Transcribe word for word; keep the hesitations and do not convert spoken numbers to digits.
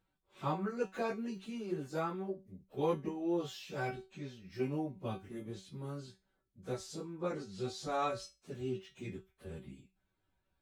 حملہٕ کرنٕکہِ اِلزامُک گۄڈ اوس شہر کِس جنوب مغربس منٛز دسمبر زٕ ساس ترٛےٚ ہٕچ گِرِفتٲری۔